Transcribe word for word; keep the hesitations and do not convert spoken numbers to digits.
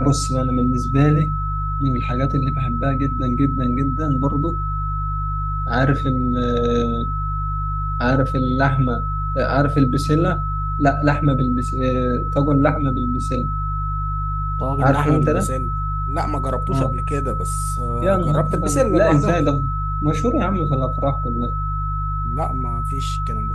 بص بقى، انا بالنسبه لي من الحاجات اللي بحبها جدا جدا جدا برضو، عارف ال عارف اللحمه، عارف البسله. لا، لحمه بالبس آه، طاجن لحمه بالبسله. طاجن عارفه لحمه انت ده؟ بالبسله؟ لا، ما جربتوش اه. قبل كده، بس آه، يا نهار جربت أبيض. البسله لا، ازاي لوحدها. ده مشهور يا عم في الافراح كلها. لا، ما فيش الكلام ده.